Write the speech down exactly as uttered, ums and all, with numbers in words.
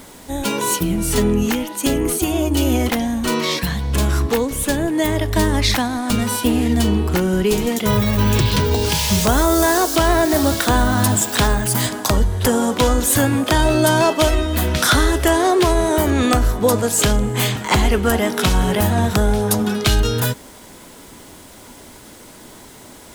Сенсің ертең сенерім, шаттық болсын әрқашан сенің көрерім. Балапаным қаз-қаз, құтты болсын талабың, қадамың нық болсын әрбір қарағым.